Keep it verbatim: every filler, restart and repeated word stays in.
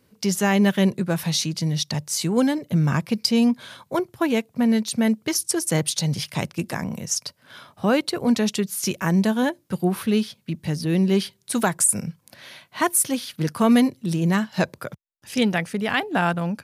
Designerin über verschiedene Stationen im Marketing und Projektmanagement bis zur Selbstständigkeit gegangen ist. Heute unterstützt sie andere, beruflich wie persönlich, zu wachsen. Herzlich willkommen, Lena Höpke. Vielen Dank für die Einladung.